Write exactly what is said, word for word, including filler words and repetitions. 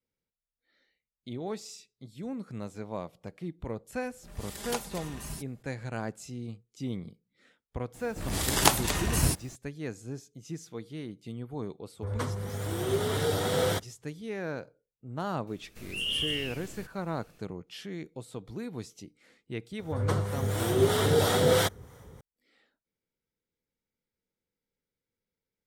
І ось Юнг називав такий процес процесом інтеграції тіні. Процесом, коли людина дістає зі своєї тіньової особистості, дістає навички, чи риси характеру, чи особливості, які вона там